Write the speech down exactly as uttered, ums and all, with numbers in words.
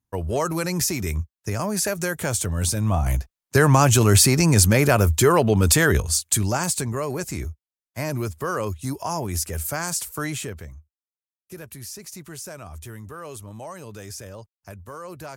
For award-winning seating, they always have their customers in mind. Their modular seating is made out of durable materials to last and grow with you. And with Burrow, you always get fast, free shipping. Get up to sixty percent off during Burrow's Memorial Day sale at burrow dot